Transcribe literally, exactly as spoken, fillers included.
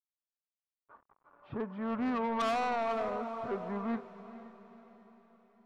چجوری اومد چجوری